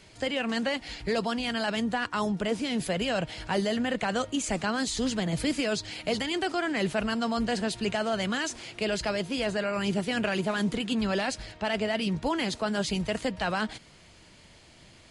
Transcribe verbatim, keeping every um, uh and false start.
Posteriormente lo ponían a la venta a un precio inferior al del mercado y sacaban sus beneficios. El teniente coronel Fernando Montes ha explicado además que los cabecillas de la organización realizaban triquiñuelas para quedar impunes cuando se interceptaba